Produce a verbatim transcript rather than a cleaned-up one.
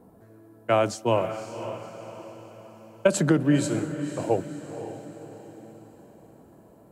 God's love. That's a good reason to hope.